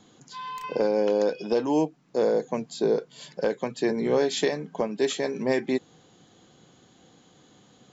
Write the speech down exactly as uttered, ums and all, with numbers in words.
uh, the loop uh, cont uh, continuation condition may be